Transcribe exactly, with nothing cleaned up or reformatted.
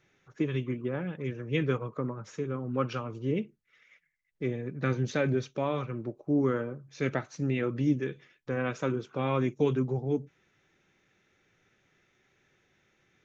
sportive régulière et je viens de recommencer là, au mois de janvier. Et dans une salle de sport, j'aime beaucoup, euh, ça fait partie de mes hobbies, de, d'aller à la salle de sport, des cours de groupe.